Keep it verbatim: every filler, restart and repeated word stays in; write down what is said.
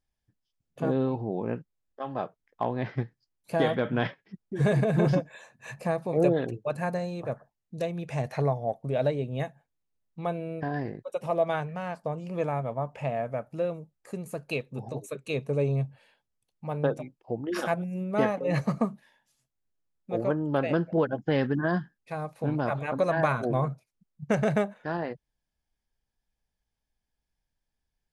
เออครับโหแล้วต้องแบบเอาไง ค รับ เจ็บแบบไหน ครับผเอมแต่หมายถึงอว่าถ้าได้แบบได้มีแผลถลอกหรืออะไรอย่างเงี้ยมันใช่ก็จะทรมานมากตอนยิ่งเวลาแบบว่าแผลแบบเริ่มขึ้นสะเก็ดหรือโอ้โหตกสะเก็ดอะไรอย่างเงี้ยมันแต่จะผมนี่แบบคันมาเจ็บเลยกเลยนะ โอ้แล้วก็มันมันแผลมันปวดอักเสบเลยนะครับผมันแบบมอาบน้ำก็ทำได้ลำบากโอ้โหเนาะ ใช่